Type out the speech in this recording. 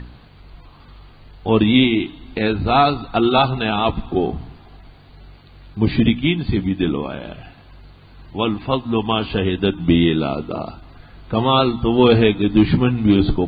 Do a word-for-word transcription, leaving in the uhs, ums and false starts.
और ये एजाज अल्लाह ने आपको मुशरिकीन से भी दिलवाया है। वल फज़्लु मा शहिदत बिही अल-आदा, कमाल तो वो है कि दुश्मन भी उसको